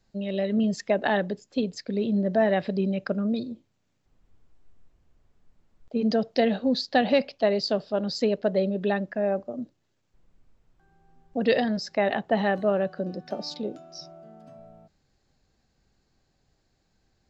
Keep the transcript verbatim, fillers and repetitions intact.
eller minskad arbetstid skulle innebära för din ekonomi. Din dotter hostar högt där i soffan och ser på dig med blanka ögon. Och du önskar att det här bara kunde ta slut.